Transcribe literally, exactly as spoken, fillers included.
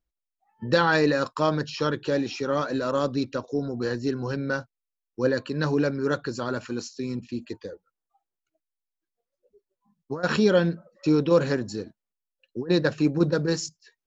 دعا إلى إقامة شركة لشراء الأراضي تقوم بهذه المهمة، ولكنه لم يركز على فلسطين في كتابه. وأخيرا تيودور هيرتزل ولد في بودابست